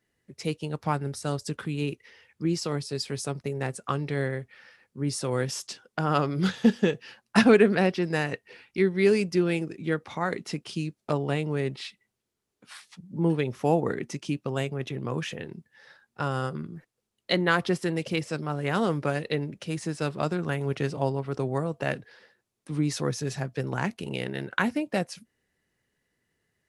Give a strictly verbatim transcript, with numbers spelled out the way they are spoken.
taking upon themselves to create resources for something that's under resourced, um, I would imagine that you're really doing your part to keep a language f- moving forward, to keep a language in motion. Um, and not just in the case of Malayalam, but in cases of other languages all over the world that resources have been lacking in. And I think that's